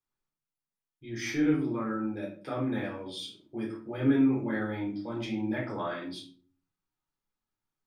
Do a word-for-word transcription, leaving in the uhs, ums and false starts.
You should have learned that thumbnails with women wearing plunging necklines